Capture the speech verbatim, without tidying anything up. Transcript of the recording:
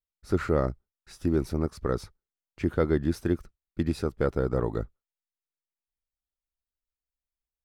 США. Стивенсон-экспресс. Чикаго-Дистрикт. пятьдесят пятая дорога.